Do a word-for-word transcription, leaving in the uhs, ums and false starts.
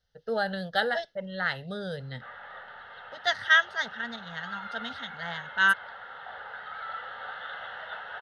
ตัวหนึ่งก็ละเอ้ยเป็นหลายหมื่นน่ะอุ๊ยแต่ข้ามสายพันธุ์อย่างเงี้ยน้องจะไม่แข็งแรงเปล่า